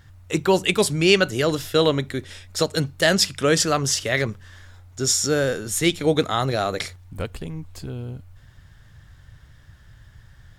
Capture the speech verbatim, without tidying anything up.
Ik was, ik was mee met heel de film. Ik, ik zat intens gekluisterd aan mijn scherm. Dus uh, zeker ook een aanrader. Dat klinkt... Uh...